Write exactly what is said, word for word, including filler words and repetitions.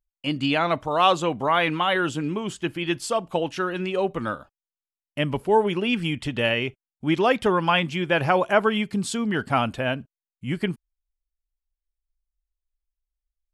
Indiana Purrazzo, Brian Myers, and Moose defeated Subculture in the opener. And before we leave you today, we'd like to remind you that however you consume your content, you can